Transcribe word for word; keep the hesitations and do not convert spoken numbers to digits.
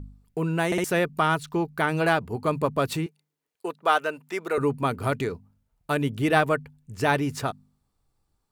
उन्नाइस सय पाँचको काङ्गडा भूकम्पपछि उत्पादन तीव्र रूपमा घट्यो अनि गिरावट जारी छ।